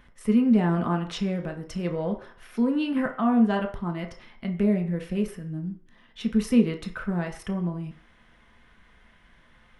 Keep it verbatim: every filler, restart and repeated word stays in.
sitting down on a chair by the table, flinging her arms out upon it, and burying her face in them, she proceeded to cry stormily.